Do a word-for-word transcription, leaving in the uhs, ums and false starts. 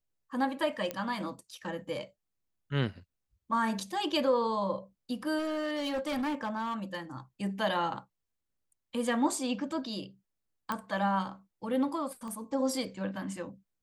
花火大会行かないのって聞かれて、うん。まあ行きたいけど、行く予定ないかなみたいな言ったら、え、じゃあもし行くときあったら、俺のこと誘ってほしいって言われたんですよ。